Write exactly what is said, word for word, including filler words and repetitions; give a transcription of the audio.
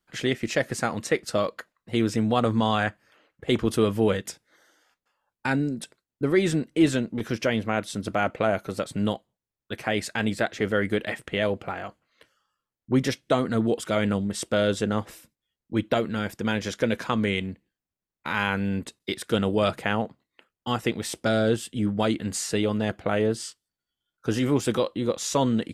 actually, if you check us out on TikTok, he was in one of my people to avoid. And the reason isn't because James Maddison's a bad player, because that's not the case, and he's actually a very good F P L player. We just don't know what's going on with Spurs enough. We don't know if the manager's going to come in and it's going to work out. I think with Spurs, you wait and see on their players, because you've also got you've got Son that you